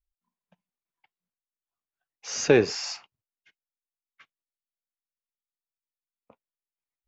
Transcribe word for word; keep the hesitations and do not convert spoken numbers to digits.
ses